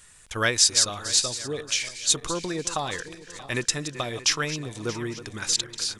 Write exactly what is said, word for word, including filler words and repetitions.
Teresa saw herself rich, superbly attired, and attended by a train of liveried domestics.